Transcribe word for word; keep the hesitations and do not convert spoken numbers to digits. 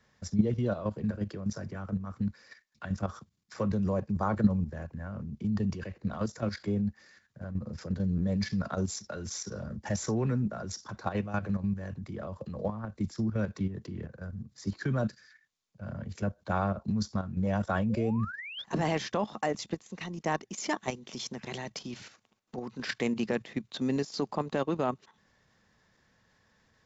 was wir hier auch in der Region seit Jahren machen, einfach von den Leuten wahrgenommen werden, ja, in den direkten Austausch gehen, ähm, von den Menschen als, als äh, Personen, als Partei wahrgenommen werden, die auch ein Ohr hat, die zuhört, die, die ähm, sich kümmert. Äh, ich glaube, da muss man mehr reingehen. Aber Herr Stoch als Spitzenkandidat ist ja eigentlich ein relativ bodenständiger Typ, zumindest so kommt er rüber.